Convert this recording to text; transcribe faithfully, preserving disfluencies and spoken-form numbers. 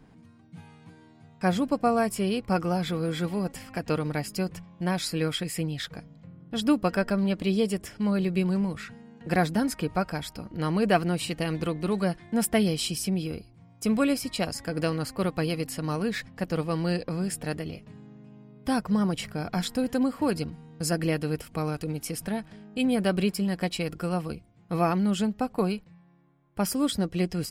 Хожу по палате и поглаживаю живот, в котором растет наш с Лешей сынишка. Жду, пока ко мне приедет мой любимый муж. Гражданский пока что, но мы давно считаем друг друга настоящей семьей. Тем более сейчас, когда у нас скоро появится малыш, которого мы выстрадали. «Так, мамочка, а что это мы ходим?» Заглядывает в палату медсестра и неодобрительно качает головой. «Вам нужен покой». Послушно плетусь